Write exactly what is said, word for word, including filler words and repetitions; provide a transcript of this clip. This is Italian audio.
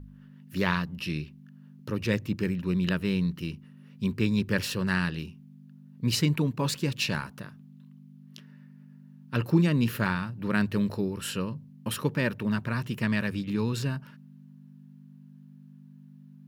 viaggi, progetti per il duemilaventi, impegni personali. Mi sento un po' schiacciata. Alcuni anni fa, durante un corso, ho scoperto una pratica meravigliosa